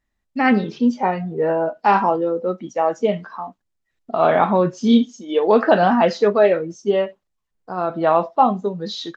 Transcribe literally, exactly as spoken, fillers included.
那你听起来你的爱好就都比较健康，呃，然后积极。我可能还是会有一些呃比较放纵的时